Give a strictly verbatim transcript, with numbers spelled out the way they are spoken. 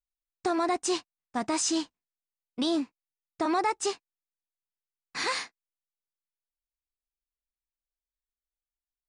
友達、私、リン、友達。はっ。